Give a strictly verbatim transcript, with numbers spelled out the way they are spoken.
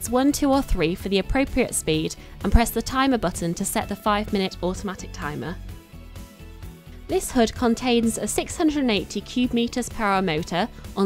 one, two or three for the appropriate speed and press the timer button to set the five minute automatic timer. This hood contains a six hundred eighty cubic meters per hour motor on